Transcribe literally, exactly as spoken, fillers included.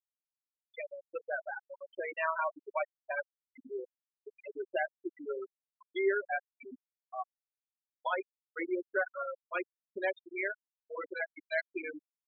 Yeah, let's put that back. I'm going to show you now how we divide the task into the intersect with your here at the uh, mic radio uh, mic connection here, or it can actually connect to